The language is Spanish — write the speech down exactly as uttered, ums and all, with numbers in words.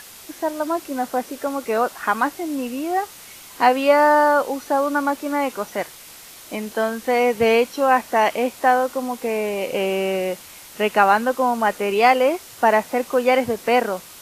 usar la máquina. Fue así como que oh, jamás en mi vida había usado una máquina de coser. Entonces, de hecho, hasta he estado como que eh, recabando como materiales para hacer collares de perro.